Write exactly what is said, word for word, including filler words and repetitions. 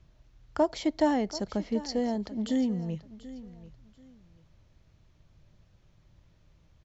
как считается коэффициент джимми